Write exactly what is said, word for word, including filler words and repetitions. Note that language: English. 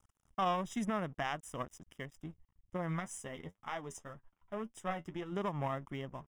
"Oh, she's not a bad sort," said Kirsty, "though I must say, if I was her, I would try to be a little more agreeable.